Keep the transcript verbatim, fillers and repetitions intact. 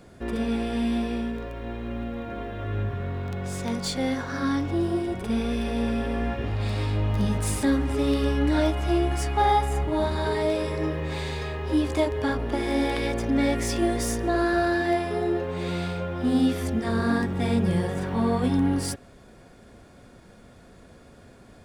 Such a holiday, it's something I think's worthwhile. If the puppet makes you smile, if not, then you're throwing